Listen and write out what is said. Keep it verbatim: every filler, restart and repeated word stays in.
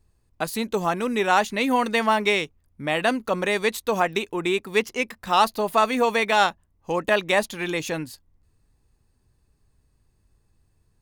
ਅਸੀਂ ਤੁਹਾਨੂੰ ਨਿਰਾਸ਼ ਨਹੀਂ ਹੋਣ ਦੇਵਾਂਗੇ, ਮੈਡਮ ਕਮਰੇ ਵਿੱਚ ਤੁਹਾਡੀ ਉਡੀਕ ਵਿੱਚ ਇੱਕ ਖ਼ਾਸ ਤੋਹਫ਼ਾ ਵੀ ਹੋਵੇਗਾ! Hotel guest relations